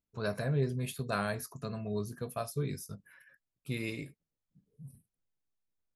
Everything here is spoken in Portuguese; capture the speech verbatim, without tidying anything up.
por até mesmo estudar escutando música, eu faço isso. Que